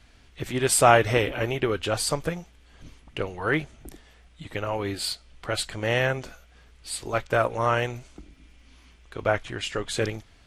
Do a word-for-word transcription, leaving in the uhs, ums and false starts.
If you decide, hey, I need to adjust something, don't worry. You can always press Command, select that line, go back to your stroke setting,